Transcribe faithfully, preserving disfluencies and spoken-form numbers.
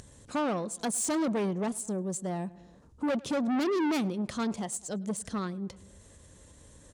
Pearls, a celebrated wrestler, was there, who had killed many men in contests of this kind.